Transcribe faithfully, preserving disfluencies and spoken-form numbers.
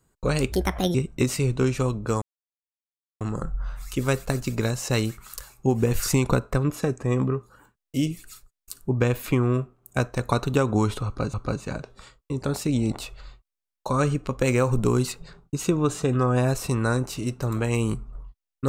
Corre aqui, tá esses dois jogão, mano, que vai estar tá de graça aí. O B F cinco até um de setembro e o B F um até quatro de agosto, rapaziada. Então é o seguinte, corre pra pegar os dois. E se você não é assinante e também